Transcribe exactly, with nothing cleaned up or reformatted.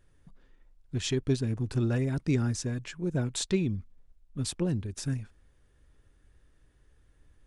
The ship is able to lay at the ice edge without steam, a splendid save.